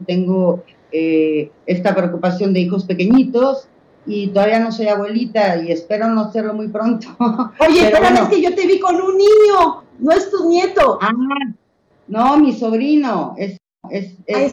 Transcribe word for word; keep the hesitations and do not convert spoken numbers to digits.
tengo eh, esta preocupación de hijos pequeñitos y todavía no soy abuelita y espero no hacerlo muy pronto. Oye, pero bueno, es que yo te vi con un niño, no es tu nieto. Ah, no, mi sobrino, es, es, es,